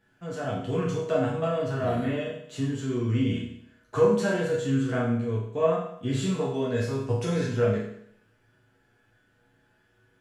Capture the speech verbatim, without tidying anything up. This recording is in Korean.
사람, 돈을 줬다는 한만 원 사람의 진술이 검찰에서 진술한 것과 일 심 법원에서 법정에서 진술한 게